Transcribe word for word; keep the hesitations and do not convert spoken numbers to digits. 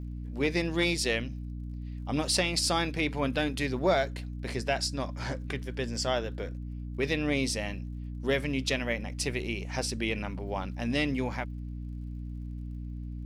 within reason. I'm not saying sign people and don't do the work, because that's not good for business either, but within reason, revenue generating activity has to be a number one, and then you'll have